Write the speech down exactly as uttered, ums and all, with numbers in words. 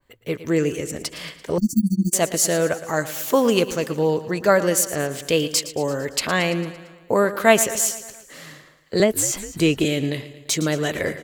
It really isn't. The lessons in this episode are fully applicable regardless of date or time or crisis. Let's dig in to my letter